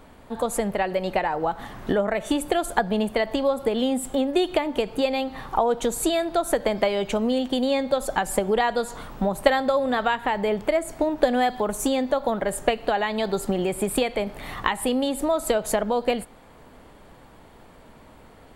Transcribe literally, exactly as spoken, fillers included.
Banco Central de Nicaragua. Los registros administrativos del I N S indican que tienen a ochocientos setenta y ocho mil quinientos asegurados, mostrando una baja del tres punto nueve por ciento con respecto al año dos mil diecisiete. Asimismo, se observó que el